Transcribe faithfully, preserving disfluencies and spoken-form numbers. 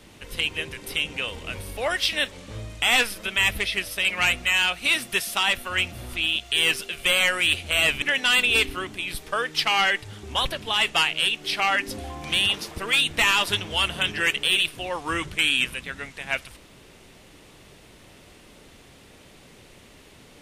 to take them to Tingle. Unfortunate, as the Mapfish is saying right now, his deciphering fee is very heavy. one hundred ninety-eight rupees per chart, multiplied by eight charts, means three thousand one hundred eighty-four rupees that you're going to have to